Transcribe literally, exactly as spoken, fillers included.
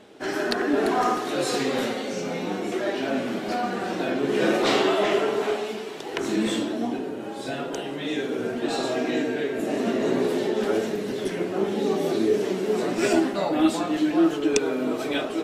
Non, c'est des mélanges de... Regarde,